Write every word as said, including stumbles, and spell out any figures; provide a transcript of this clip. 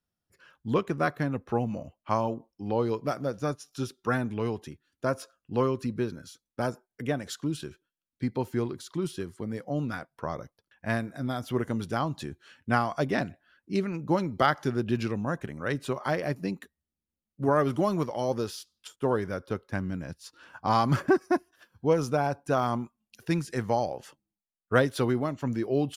Look at that kind of promo. How loyal that, that that's just brand loyalty. That's loyalty business. That's again exclusive. People feel exclusive when they own that product. And and that's what it comes down to. Now, again, even going back to the digital marketing, right? So I, I think where I was going with all this story that took ten minutes um, was that um, things evolve, right? So we went from the old